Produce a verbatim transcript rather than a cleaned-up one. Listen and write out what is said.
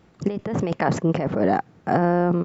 latest makeup skincare product um